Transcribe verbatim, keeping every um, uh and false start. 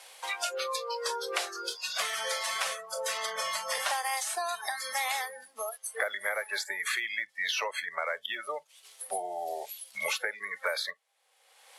Καλημέρα και στη φίλη τη Σόφη Μαραγκίδου που μου στέλνει τα